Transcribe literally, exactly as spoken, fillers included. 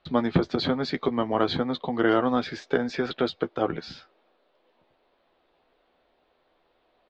Las manifestaciones y conmemoraciones congregaron asistencias respetables.